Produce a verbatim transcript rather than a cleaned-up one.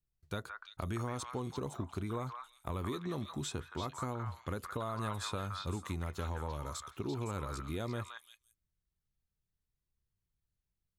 tak, aby ho aspoň trochu kryla, ale v jednom kuse plakal, predkláňal sa, ruky naťahovala raz k truhle, raz k jame